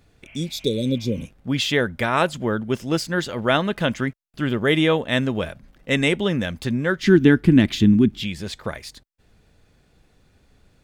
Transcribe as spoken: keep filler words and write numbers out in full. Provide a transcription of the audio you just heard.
each day on the journey. We share God's Word with listeners around the country through the radio and the web, enabling them to nurture their connection with Jesus Christ.